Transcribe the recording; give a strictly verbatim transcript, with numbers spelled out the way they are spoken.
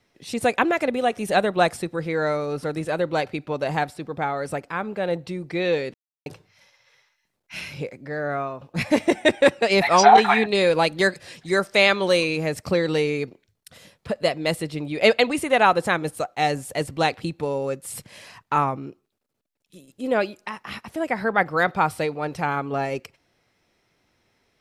she's like, I'm not going to be like these other black superheroes or these other black people that have superpowers. Like, I'm going to do good. Like, girl, if only you knew. Like, your your family has clearly put that message in you. And, and we see that all the time as as, as black people. It's, um, you know, I, I feel like I heard my grandpa say one time, like,